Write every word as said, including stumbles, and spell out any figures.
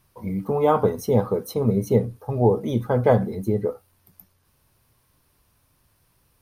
与中央本线和青梅线通过利川站连接着。